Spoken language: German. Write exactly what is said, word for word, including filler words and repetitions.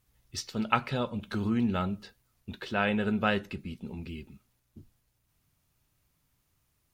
ist von Acker- und Grünland und kleineren Waldgebieten umgeben.